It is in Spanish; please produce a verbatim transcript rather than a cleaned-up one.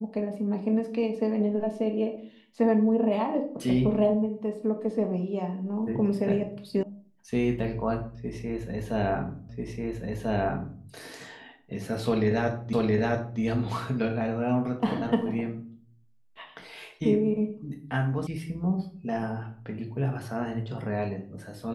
como que las imágenes que se ven en la serie se ven muy reales, porque pues Sí, realmente es lo que se veía, ¿no? sí, Como se ta- veía tu ciudad. sí, tal cual. Sí, sí, esa, esa, sí, sí, esa, esa, esa soledad, soledad, digamos, lo lograron retratar muy bien. Y Sí, ambos hicimos las películas basadas en hechos reales, o sea, son